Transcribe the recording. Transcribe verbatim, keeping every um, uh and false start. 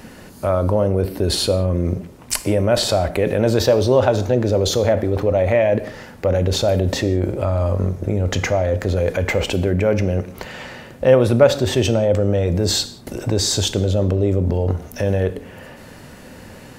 uh, going with this um, E M S socket. And as I said, I was a little hesitant because I was so happy with what I had, but I decided to, um, you know, to try it because I, I trusted their judgment. And it was the best decision I ever made. This, this system is unbelievable, and it,